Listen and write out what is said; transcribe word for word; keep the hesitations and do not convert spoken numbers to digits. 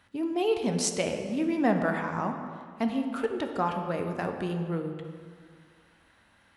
You made him stay, you remember how, and he couldn't have got away without being rude.